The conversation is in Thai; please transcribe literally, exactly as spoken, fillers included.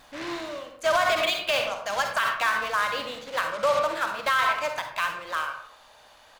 เจ๊ว่าเจ๊ไม่ได้เก่งหรอกแต่ว่าจัดการเวลาได้ดีที่หลังโดโด้ก็ต้องทำให้ได้นะแค่จัดการเวลา